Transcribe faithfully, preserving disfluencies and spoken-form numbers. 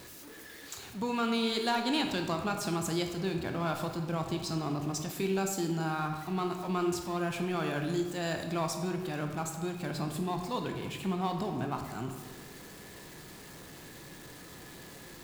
Bor man i lägenhet och inte har plats för en massa jättedunkar, då har jag fått ett bra tips om någon att man ska fylla sina, om man, om man sparar som jag gör, lite glasburkar och plastburkar och sånt för matlådor och grejer, så kan man ha dem med vatten.